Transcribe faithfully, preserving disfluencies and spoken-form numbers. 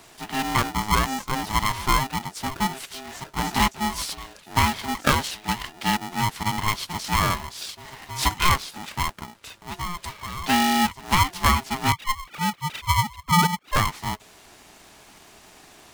Wir gehen mal über unsere Fahrt in die Zukunft und drittens, welchen Ausblick geben wir für den Rest des Jahres? Zum ersten Schwerpunkt. Die weltweite Wirtschaft.